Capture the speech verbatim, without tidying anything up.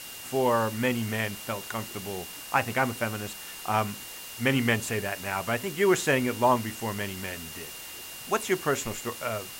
for many men felt comfortable. I think I'm a feminist. Um, many men say that now, but I think you were saying it long before many men did. What's your personal sto- uh,